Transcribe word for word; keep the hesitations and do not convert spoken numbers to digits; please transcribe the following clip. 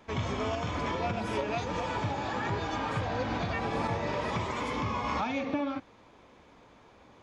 Ahí está.